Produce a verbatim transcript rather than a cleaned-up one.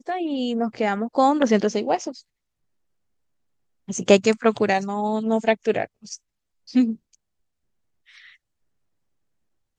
y nos quedamos con doscientos seis huesos. Así que hay que procurar no, no fracturarnos.